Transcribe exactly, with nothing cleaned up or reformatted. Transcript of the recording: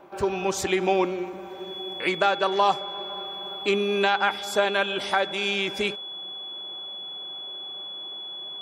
أنتم مسلمون عباد الله إن أحسن الحديث